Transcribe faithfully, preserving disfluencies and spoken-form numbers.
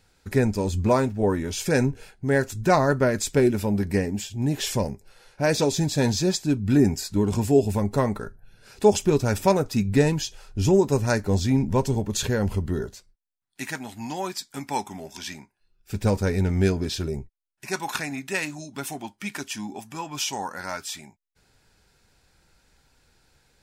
bekend als Blind Warriors fan, merkt daar bij het spelen van de games niks van. Hij is al sinds zijn zesde blind door de gevolgen van kanker. Toch speelt hij fanatiek games zonder dat hij kan zien wat er op het scherm gebeurt. Ik heb nog nooit een Pokémon gezien, vertelt hij in een mailwisseling. Ik heb ook geen idee hoe bijvoorbeeld Pikachu of Bulbasaur eruit zien.